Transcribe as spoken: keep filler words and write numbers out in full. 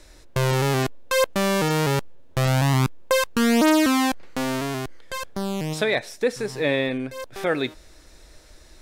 So yes, this is in fairly